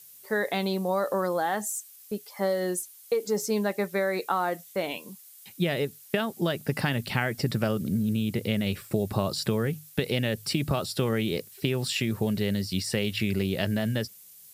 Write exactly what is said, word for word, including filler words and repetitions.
her any more or less, because it just seemed like a very odd thing. Yeah, it felt like the kind of character development you need in a four-part story. But in a two-part story, it feels shoehorned in, as you say, Julie. And then there's